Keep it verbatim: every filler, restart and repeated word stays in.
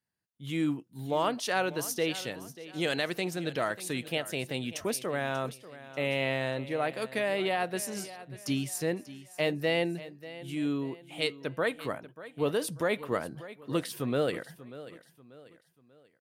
You launch out of the station, you know, and everything's in the dark, so you can't see anything. You twist around, and you're like, okay, yeah, this is decent. And then you hit the brake run. Well, this brake run looks familiar.